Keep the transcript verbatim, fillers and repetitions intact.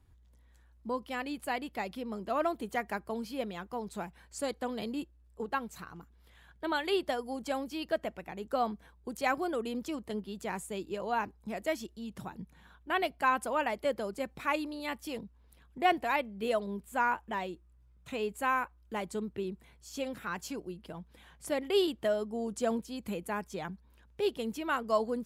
无惊你知，你家去问到，我拢直接甲公司的名讲出来，所以当然你有当查嘛。那么立德牛中子佫特别甲你讲，有食薰有啉酒，长期食西药啊，或者是遗传，咱的家族啊内底都有这歹物仔种，咱着爱量早来提早来准备，先下手为强。所以立德牛中子提早食，毕竟即马五分